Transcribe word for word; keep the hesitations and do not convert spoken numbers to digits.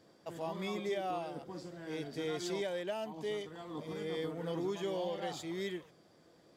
La familia este, sigue adelante, eh, un orgullo recibir